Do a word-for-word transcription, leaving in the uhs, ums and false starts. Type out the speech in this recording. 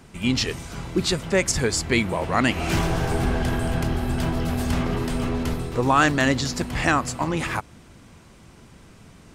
injured, which affects her speed while running. The lion manages to pounce on the